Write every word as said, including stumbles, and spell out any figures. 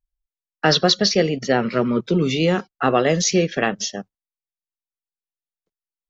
Es va especialitzar en reumatologia a València i França.